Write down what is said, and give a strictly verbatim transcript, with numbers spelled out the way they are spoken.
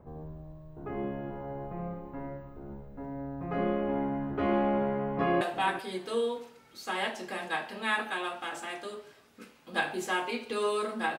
Pagi itu saya juga nggak dengar kalau Pak saya itu nggak bisa tidur, nggak